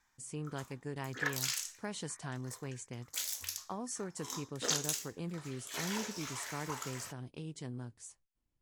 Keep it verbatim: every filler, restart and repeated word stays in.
Seemed like a good idea. Precious time was wasted. All sorts of people showed up for interviews only to be discarded based on age and looks.